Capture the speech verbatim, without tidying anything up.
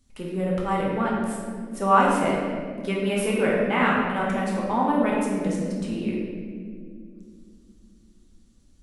if you had applied it once. So I said, give me a cigarette now, and I'll transfer all my rights in the business to you.